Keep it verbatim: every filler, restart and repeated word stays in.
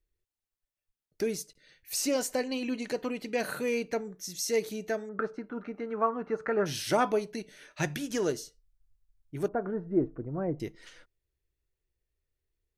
То есть все остальные люди, которые тебя хейтят, там всякие там проститутки, тебя не волнуют, тебе сказали жаба, и ты обиделась. И вот так же здесь, понимаете?